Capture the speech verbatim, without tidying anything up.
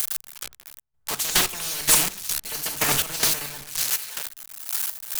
Cortesía con la de la temperatura de la